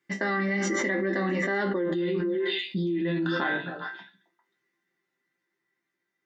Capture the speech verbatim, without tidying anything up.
estadounidense será protagonizada por Jake Gyllenhaal.